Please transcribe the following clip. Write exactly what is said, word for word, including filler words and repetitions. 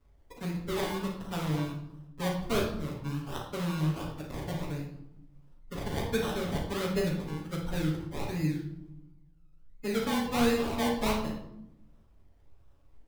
and beyond the town, the authorities cleaned up the property. The suspicious were identical to the pair of shoes. It was all very hot bucket.